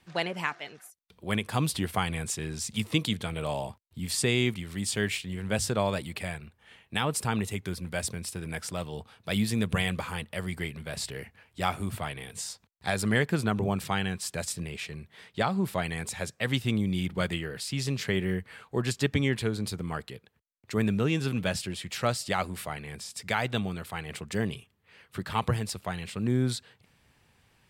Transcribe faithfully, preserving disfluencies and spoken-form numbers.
when it happens. When it comes to your finances, you think you've done it all. You've saved, you've researched, and you've invested all that you can. Now it's time to take those investments to the next level by using the brand behind every great investor, Yahoo Finance. As America's number one finance destination, Yahoo Finance has everything you need, whether you're a seasoned trader or just dipping your toes into the market. Join the millions of investors who trust Yahoo Finance to guide them on their financial journey. For comprehensive financial news,